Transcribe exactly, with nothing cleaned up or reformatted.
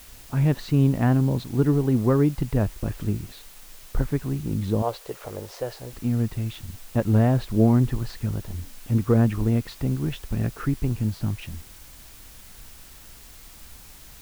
I have seen animals literally worried to death by fleas, perfectly exhausted from incessant irritation, at last worn to a skeleton, and gradually extinguished by a creeping consumption.